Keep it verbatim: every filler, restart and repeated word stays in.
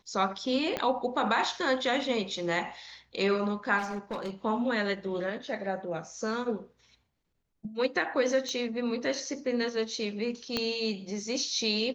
Só que ocupa bastante a gente, né? Eu, no caso, co- como ela é durante a graduação, muita coisa eu tive, muitas disciplinas eu tive que desistir